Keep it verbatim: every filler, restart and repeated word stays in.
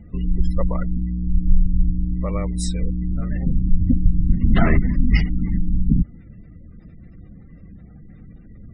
do trabalho. Palavra do Senhor. Amém.